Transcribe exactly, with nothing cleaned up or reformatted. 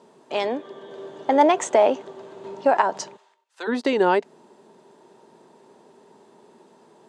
in, and the next day, you're out. Thursday night.